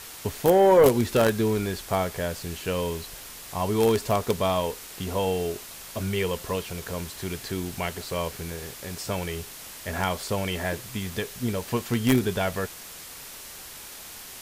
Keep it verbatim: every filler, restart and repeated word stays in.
Before we started doing this podcast and shows, uh, we always talk about the whole Emile approach when it comes to the two, Microsoft and, and Sony, and how Sony has these, you know, for, for you, the diverse